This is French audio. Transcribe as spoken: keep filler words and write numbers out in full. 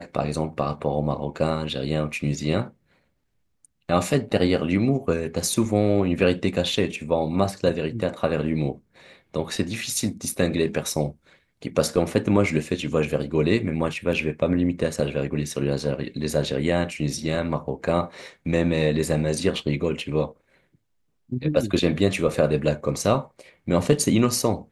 par exemple par rapport aux Marocains, Algériens, aux Tunisiens. Et en fait, derrière l'humour, euh, t'as souvent une vérité cachée, tu vois, on masque la vérité à travers l'humour. Donc c'est difficile de distinguer les personnes. Qui, parce qu'en fait, moi je le fais, tu vois, je vais rigoler, mais moi, tu vois, je vais pas me limiter à ça. Je vais rigoler sur les Algéri- les Algériens, Tunisiens, Marocains, même euh, les Amazirs, je rigole, tu vois. Et parce Mhm. que j'aime bien, tu vas faire des blagues comme ça. Mais en fait, c'est innocent.